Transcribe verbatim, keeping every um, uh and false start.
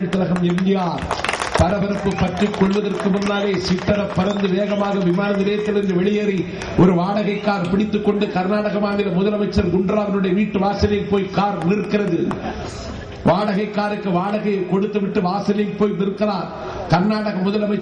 கழகம் எம்ஜிஆர் பரபரப்பு பற்றிக் கொள்வதற்கு முன்னாலே சிட்டர பறந்து வேகமாக விமான நிலையத்திலிருந்து வெளியேறி ஒரு வாடகை கார் பிடித்துக் கொண்டு கர்நாடக மாநில முதலமைச்சர் குண்டராவனுடைய வீட்டு வாசலில் போய் கார் நிற்கிறது. வாடகை காருக்கு வாடகையை கொடுத்துவிட்டு வாசலில் போய் நிற்கிறார். கர்நாடக முதலமைச்சர்